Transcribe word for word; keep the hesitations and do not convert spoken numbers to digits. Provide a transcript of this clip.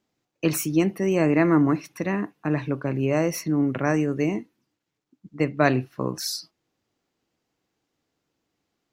El siguiente diagrama muestra a las localidades en un radio de de Valley Falls.